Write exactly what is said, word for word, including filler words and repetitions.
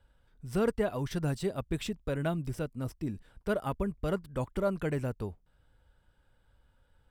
जर त्या औषधाचे अपेक्षित परिणाम दिसत नसतील तर आपण परत डॉक्टरांकडे जातो.